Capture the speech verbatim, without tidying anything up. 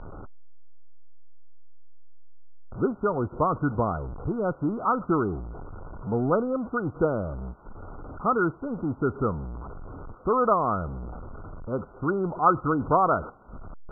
This show is sponsored by P S E Archery, Millennium Freestand, Hunter Safety Systems, Third Arm, Extreme Archery Products,